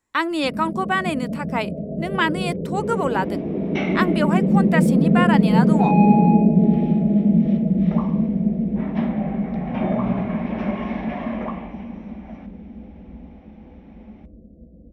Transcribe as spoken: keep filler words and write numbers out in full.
आंनि एकाउन्टखौ बानायनो थाखाय नों मानो एथ' गोबाव लादों? आं बेवहाय घन्टासेनि बारा नेना दङ!